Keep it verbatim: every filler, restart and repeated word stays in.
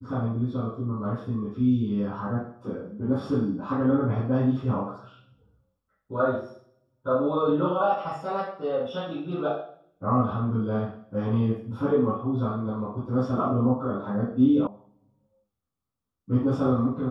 على انجليزي على طول لما عرفت ان في حاجات بنفس الحاجه اللي انا بحبها دي فيها اكتر. كويس. طب واللغة بقى اتحسنت بشكل كبير بقى؟ اه الحمد لله، يعني بفرق ملحوظ عن لما كنت مثلا قبل ما اقرا الحاجات دي، بقيت مثلا ممكن